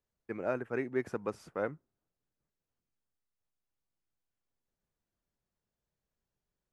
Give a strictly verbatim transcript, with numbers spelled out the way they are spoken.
من الاهلي فريق بيكسب بس، فاهم؟